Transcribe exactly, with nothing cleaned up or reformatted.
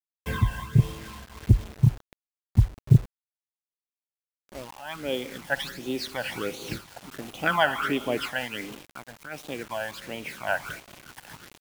Well, I'm an infectious disease specialist. From the time I retrieved my training, I've been fascinated by a strange fact.